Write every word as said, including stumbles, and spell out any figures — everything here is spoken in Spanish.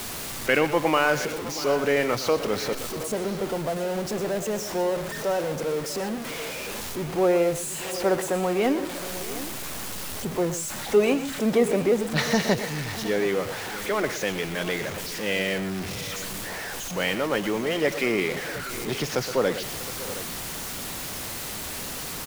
Pero un poco más sobre nosotros. Excelente, compañero. Muchas gracias por toda la introducción. Y pues, espero que estén muy bien. Y pues, tú di, ¿quién quieres que empiece? Yo digo, qué bueno que estén bien, me alegra. Eh, bueno, Mayumi, ya que, ya que estás por aquí.